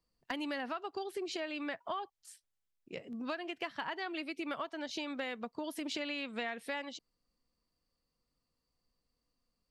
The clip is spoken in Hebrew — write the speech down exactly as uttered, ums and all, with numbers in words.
אני מלווה בקורסים שלי מאות, בוא נגיד ככה, עד היום ליוויתי מאות אנשים בקורסים שלי, ואלפי אנשים,